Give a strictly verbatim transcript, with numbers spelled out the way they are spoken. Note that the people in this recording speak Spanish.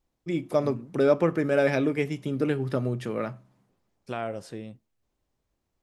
Y cuando Ujú. prueba por primera vez algo que es distinto, les gusta mucho, ¿verdad? Claro, sí.